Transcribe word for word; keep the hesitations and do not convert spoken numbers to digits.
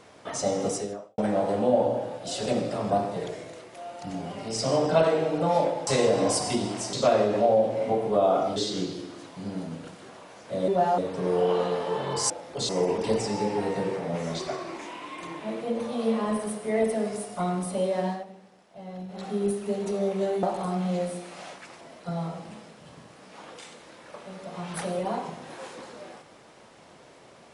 その達成を今でも一生懸命頑張ってる、うん、でその彼の聖夜のスピリッツ芝居も僕はいるし、うんえーえー、とお仕事を受け継いでくれてると思いました。I think he has the spirit of um, Seiya, and he's been doing really well on his um, on Seiya.